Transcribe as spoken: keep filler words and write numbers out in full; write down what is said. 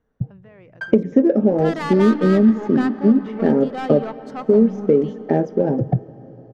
Exhibit halls B and C each have a floor space as well.